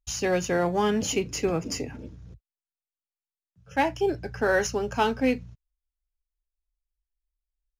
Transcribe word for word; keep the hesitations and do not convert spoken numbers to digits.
zero zero one, sheet two of two. Cracking occurs when concrete